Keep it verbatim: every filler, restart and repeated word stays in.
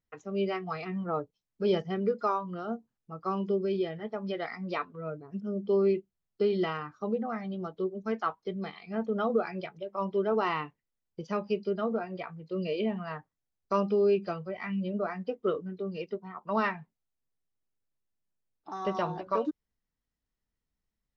xong đi ra ngoài ăn rồi, bây giờ thêm đứa con nữa, mà con tôi bây giờ nó trong giai đoạn ăn dặm rồi. Bản thân tôi tuy là không biết nấu ăn nhưng mà tôi cũng phải tập trên mạng á, tôi nấu đồ ăn dặm cho con tôi đó bà. Thì sau khi tôi nấu đồ ăn dặm thì tôi nghĩ rằng là con tôi cần phải ăn những đồ ăn chất lượng, nên tôi nghĩ tôi phải học nấu ăn Ờ, cho chồng cho con. đúng